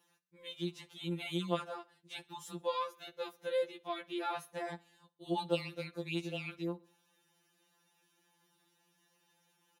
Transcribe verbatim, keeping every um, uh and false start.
मिगी यकीन नहीं होआ दा जे तुस बास दे दफ्तरे दी पार्टी आस्तै ओह् दाग कमीज ला दे ओ।